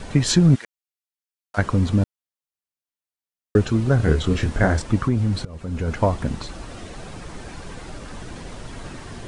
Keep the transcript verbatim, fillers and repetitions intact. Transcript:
He soon got Ackland's message to letters which had passed between himself and Judge Hawkins.